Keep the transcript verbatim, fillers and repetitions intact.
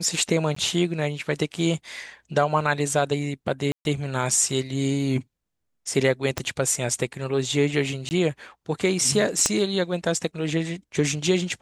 sistema antigo, né? A gente vai ter que dar uma analisada aí para determinar se ele se ele aguenta, tipo assim, as tecnologias de hoje em dia, porque aí se, a- se ele aguentar as tecnologias de de hoje em dia, a gente